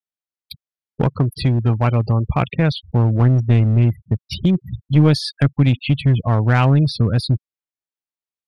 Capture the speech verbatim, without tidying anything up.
Welcome to the Vital Dawn podcast for Wednesday, May fifteenth. U S equity futures are rallying, so S and